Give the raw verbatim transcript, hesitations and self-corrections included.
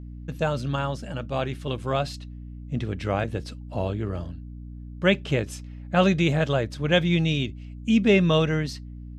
A thousand miles and a body full of rust into a drive that's all your own. Brake kits, L E D headlights, whatever you need. eBay Motors